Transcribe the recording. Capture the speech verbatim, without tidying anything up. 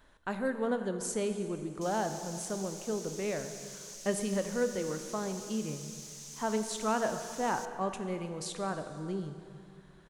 I heard one of them say he would be glad when someone killed a bear, as he had heard they were fine eating, having strata of fat alternating with strata of lean.